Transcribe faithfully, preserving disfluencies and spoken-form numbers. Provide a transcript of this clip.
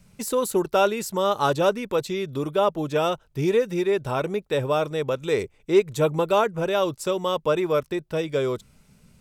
ઓગણીસસો સુડતાલીસમાં આઝાદી પછી દુર્ગા પૂજા ધીરે ધીરે ધાર્મિક તહેવારને બદલે એક ઝગમગાટભર્યા ઉત્સવમાં પરિવર્તિત થઈ ગયો છે.